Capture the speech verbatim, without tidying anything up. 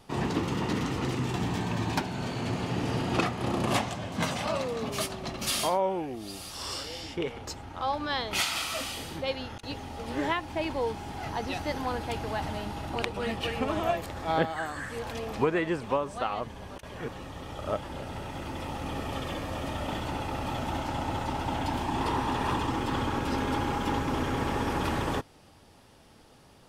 Oh, oh shit. Oh man. Baby, you, you have tables. I just yeah. didn't want to take away. I mean, what, what, what, what do you want? Uh, do you, I mean, would they just buzz stop? uh.